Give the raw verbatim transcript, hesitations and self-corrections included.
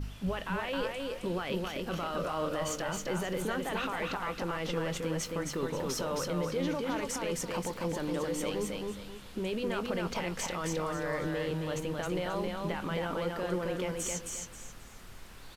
What I like, like about, about all of this stuff, stuff is that it's not that hard to optimize your listings for Google. So, so in the digital product space, a couple things I'm noticing. Maybe not putting text on your main listing thumbnail. That might not look good when it gets